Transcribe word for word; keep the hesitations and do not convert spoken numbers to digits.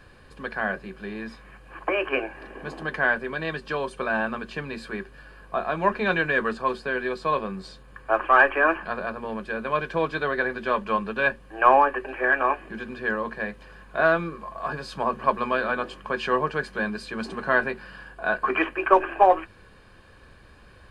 Mister McCarthy, please. Speaking. Mister McCarthy, my name is Joe Spillane. I'm a chimney sweep. I I'm working on your neighbour's house there, the O'Sullivans. That's right, yeah. At, at the moment, yeah. They might have told you they were getting the job done, did they? No, I didn't hear, no. You didn't hear, okay. Um, I have a small problem. I, I'm not quite sure how to explain this to you, Mister McCarthy. Uh, Could you speak up small?